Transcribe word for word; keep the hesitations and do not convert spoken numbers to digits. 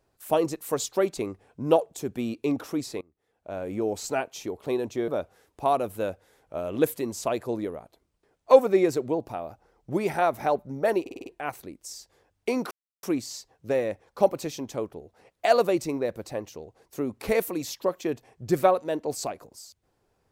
finds it frustrating not to be increasing uh, your snatch, your clean and jerk, part of the uh, lift-in cycle you're at. Over the years at Willpower, we have helped many athletes increase their competition total, elevating their potential through carefully structured developmental cycles.